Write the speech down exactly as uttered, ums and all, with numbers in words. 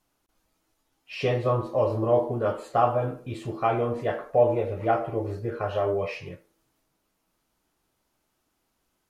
Siedząc o zmroku nad stawem i słuchając, jak powiew wiatru wzdycha żałośnie